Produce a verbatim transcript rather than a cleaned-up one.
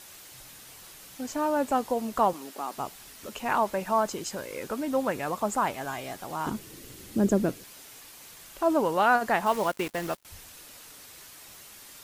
รสชาติมันจะกลมกล่อมกว่าแบบแค่เอาไปทอดเฉยๆก็ไม่รู้เหมือนกันว่าเขาใส่อะไรอะแต่ว่ามันจะแบบถ้าสมมติว่าไก่ทอดปกติเป็นแบบ